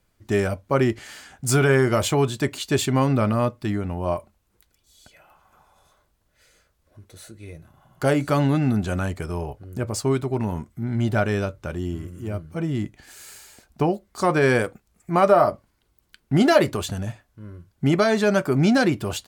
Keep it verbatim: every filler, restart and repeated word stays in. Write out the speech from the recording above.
でやっぱりズレが生じてきてしまうんだなっていうのは、いやほんとすげえな。外観云々じゃないけど、うん、やっぱそういうところの乱れだったり、うん、やっぱりどっかでまだ身なりとしてね、うん、見栄えじゃなく身なりとし